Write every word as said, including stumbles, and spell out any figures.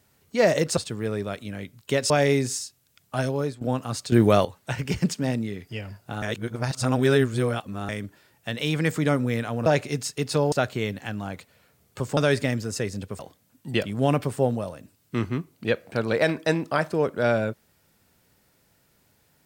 Yeah, it's just to really like, you know, get ways. I always want us to do well against Man U. Yeah. Uh, we've done a really do out my game. And even if we don't win, I want to, like, it's it's all stuck in and like perform those games of the season to perform. Yeah. You want to perform well in. Mm-hmm. Yep, totally. And and I thought, uh,